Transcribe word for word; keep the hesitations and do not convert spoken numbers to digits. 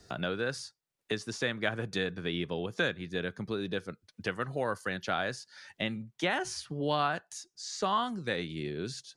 not know this, is the same guy that did The Evil Within. He did a completely different different horror franchise. And guess what song they used